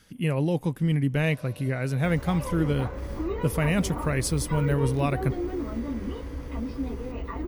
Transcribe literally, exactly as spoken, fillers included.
you know, a local community bank like you guys, and having come through the, the financial crisis when there was a lot of con-